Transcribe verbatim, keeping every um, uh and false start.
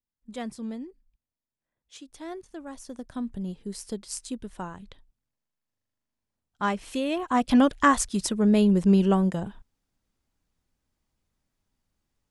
Gentlemen," she turned to the rest of the company, who stood stupefied, "I fear I cannot ask you to remain with me longer."